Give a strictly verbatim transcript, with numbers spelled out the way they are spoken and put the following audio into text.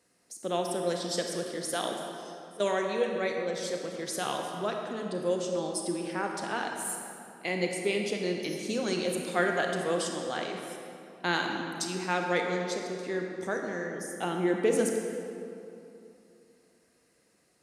but also relationships with yourself. So are you in right relationship with yourself? What kind of devotionals do we have to us? And expansion and, and healing is a part of that devotional life. Um, do you have right relationships with your partners, um, your business